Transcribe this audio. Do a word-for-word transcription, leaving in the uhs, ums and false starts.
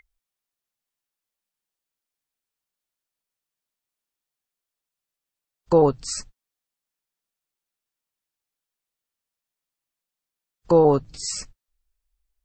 goats, goats.